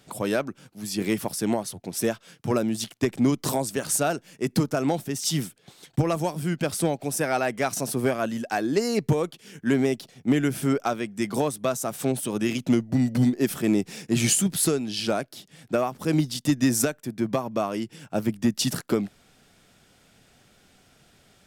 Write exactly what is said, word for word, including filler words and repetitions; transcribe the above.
incroyable. Vous irez forcément à son concert pour la musique techno transversale et totalement festive. Pour l'avoir vu perso en concert à la gare Saint-Sauveur à Lille à l'époque, le mec met le feu avec des grosses basses à fond sur des rythmes boum boum effrénés. Et je soupçonne Jacques d'avoir prémédité des actes de barbarie avec des titres comme